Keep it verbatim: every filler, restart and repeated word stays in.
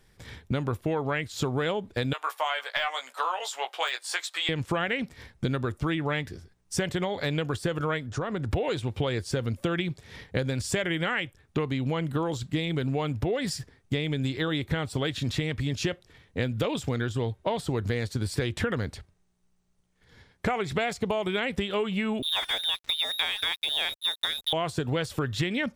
Number four ranked Cyril and number five Allen Girls will play at six p.m. Friday. The number three ranked Sentinel and number seven ranked Drummond Boys will play at seven thirty. And then Saturday night, there'll be one girls game and one boys game in the Area Consolation Championship, and those winners will also advance to the state tournament. College basketball tonight, the O U lost at West Virginia.